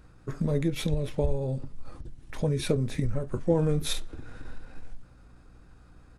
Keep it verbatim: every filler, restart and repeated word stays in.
My Gibson Les Paul twenty seventeen High Performance.